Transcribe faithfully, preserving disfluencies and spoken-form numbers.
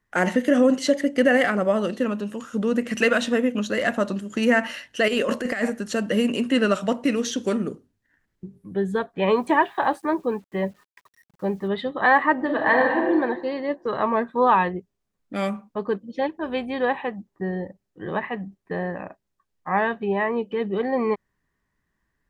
على فكرة هو انت شكلك كده لايق على بعضه. انت لما تنفخي خدودك هتلاقي بقى شفايفك مش لايقة فهتنفخيها، تلاقي اورتك عايزة تتشد، هين انت اللي لخبطتي الوش كله. بالظبط. يعني انت عارفة اصلا كنت كنت بشوف انا حد انا بحب المناخير دي بتبقى مرفوعة دي. اه. فكنت شايفة فيديو لواحد لواحد عربي يعني كده بيقول ان